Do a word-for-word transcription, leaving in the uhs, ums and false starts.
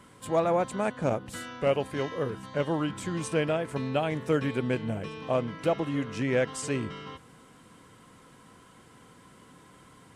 That's while I watch my Cubs. Battlefield Earth, every Tuesday night from nine thirty to midnight on W G X C.